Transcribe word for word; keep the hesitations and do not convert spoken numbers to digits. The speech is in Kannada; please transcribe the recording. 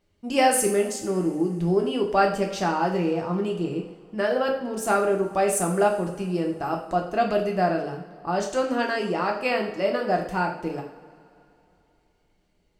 ಇಂಡಿಯಾ ಸಿಮೆಂಟ್ಸ್‌ನೋರು ಧೋನಿ ಉಪಾಧ್ಯಕ್ಷ ಆದ್ರೆ ಅವ್ನಿಗೆ ನಲವತ್ಮೂರು ಸಾವಿರ ರೂಪಾಯಿ ಸಂಬ್ಳ ಕೊಡ್ತೀವಿ ಅಂತ ಪತ್ರ ಬರ್ದಿದಾರಲ, ಅಷ್ಟೊಂದ್ ಹಣ ಯಾಕೆ ಅಂತ್ಲೇ ನಂಗ್ ಅರ್ಥ ಆಗ್ತಿಲ್ಲ.